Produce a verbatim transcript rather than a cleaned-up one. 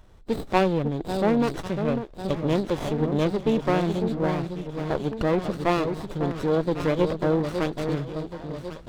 This failure meant so much to her. It meant that she would never be Brandon's wife, but would go to France to endure the dreaded old Frenchman.